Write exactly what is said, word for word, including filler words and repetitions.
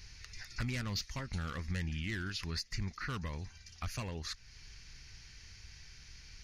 Amiano's partner of many years was Tim Kerbo, a fellow